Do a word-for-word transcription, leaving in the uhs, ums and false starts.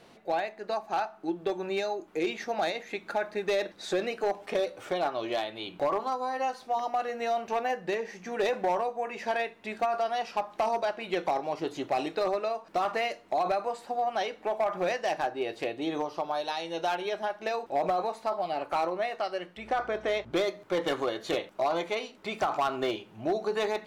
কয়েক দফা উদ্যোগ নিয়েও এই সময়ে শিক্ষার্থীদের শ্রেণীকক্ষে ফেরানো যায়নি। করোনা ভাইরাস মহামারী নিয়ন্ত্রণে দেশ জুড়ে বড় পরিসরে টিকাদানের সপ্তাহব্যাপী যে কর্মসূচি পালিত হলো তাতে অব্যবস্থাপনাই প্রকট হয়ে দেখা দিয়েছে। দীর্ঘ সময় লাইনে দাঁড়িয়ে থাকলেও অব্যবস্থাপনার কারণে তাদের টিকা পেতে বেগ পেতে হয়েছে। অনেকেই টিকা পাননি। মুখ দেখে